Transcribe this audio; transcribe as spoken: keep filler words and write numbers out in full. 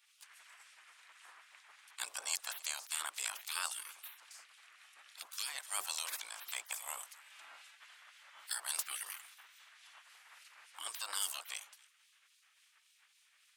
And beneath the steel canopy of tolerance, a quiet revolution is taking root. Urban farming. Once a novelty,